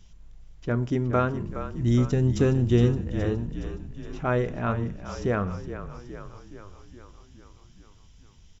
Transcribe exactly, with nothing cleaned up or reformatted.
Jiang Qinban, Li Zhenzhen Jane, and Cai Anxiang.